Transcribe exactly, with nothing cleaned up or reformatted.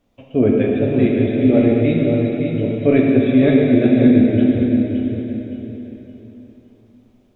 Zu eta itzaldi estiloarekin doktore tesiak idatzi dituzte.